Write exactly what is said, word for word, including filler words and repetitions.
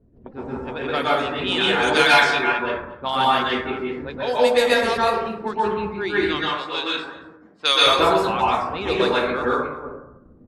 Because if, if I was in Indiana, I would have actually like gone like, like, oh, maybe I got a fourteen three, you know, I'm still losing. So that wasn't possible. You know, like a curve.